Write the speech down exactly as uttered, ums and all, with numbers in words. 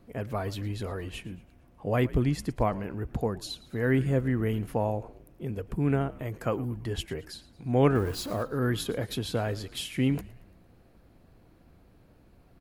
advisories are issued. Hawaii Police Department reports very heavy rainfall in the Puna and Ka'u districts. Motorists are urged to exercise extreme